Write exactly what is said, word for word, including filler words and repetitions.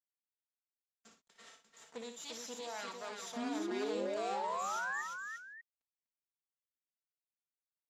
Включи сериал «Большая маленькая ложь».